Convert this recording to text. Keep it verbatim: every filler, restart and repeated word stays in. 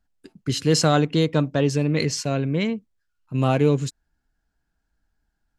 पिछले साल के कंपैरिजन में इस साल में हमारे ऑफिस